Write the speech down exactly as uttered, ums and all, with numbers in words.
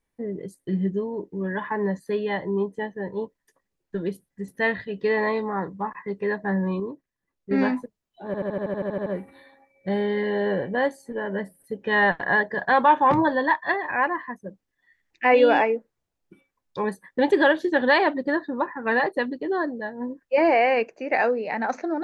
الاس- الهدوء والراحة النفسية، ان انت مثلا ايه تبقي تسترخي كده نايمة على البحر كده، فاهماني؟ بيبقى امم. احسن. آه آه بس بقى بس ك... آه، ك... انا بعرف اعوم ولا لا؟ على حسب. ايوه في ايوه. بس طب انت جربتي تغرقي قبل كده في البحر؟ غرقتي قبل كده ولا؟ ياه كتير قوي، انا اصلا